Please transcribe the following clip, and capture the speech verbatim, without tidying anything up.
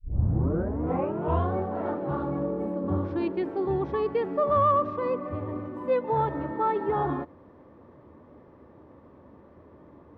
Слушайте, слушайте, слушайте, сегодня поем.